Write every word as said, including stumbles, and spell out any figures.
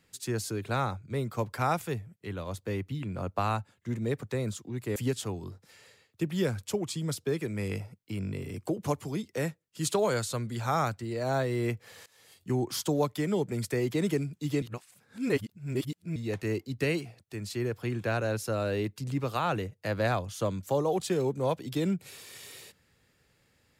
til at sidde klar med en kop kaffe, eller også bag i bilen, og bare lytte med på dagens udgave Firtoget. Det bliver to timer spækket med en øh, god potpourri af historier, som vi har. Det er øh, jo store genåbningsdage igen, igen, igen. I, at, øh, I dag, den sjette april, der er der altså øh, de liberale erhverv, som får lov til at åbne op igen.